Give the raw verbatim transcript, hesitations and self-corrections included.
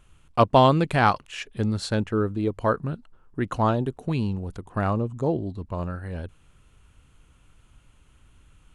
Upon the couch in the center of the apartment reclined a queen with a crown of gold upon her head.